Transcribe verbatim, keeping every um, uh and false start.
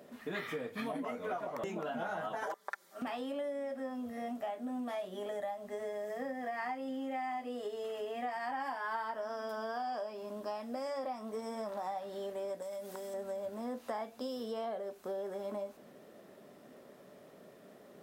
மயிலு துங்கு கண்ணு மயிலு ரங்கு ராரி ராரி ராரோ எங்கண்டு ரங்கு மயிலு துங்குதுன்னு தட்டி எழுப்புதுன்னு